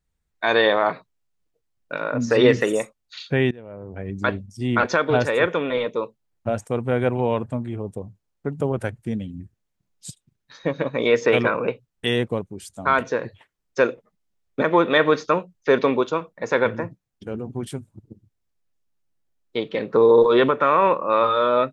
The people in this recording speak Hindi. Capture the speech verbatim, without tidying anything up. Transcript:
अरे वाह। अ, सही है जी सही है। सही जवाब है भाई जी अ- जी। अच्छा पूछा खास तो यार तुमने ये तो। खास तौर पे अगर वो औरतों की हो तो फिर तो वो थकती नहीं है। ये सही चलो कहा भाई। एक और पूछता हूँ, हाँ ठीक चल। है। चल मैं पूछ मैं पूछता हूँ फिर तुम पूछो, ऐसा करते चलो हैं। चलो पूछो। ठीक है तो ये बताओ,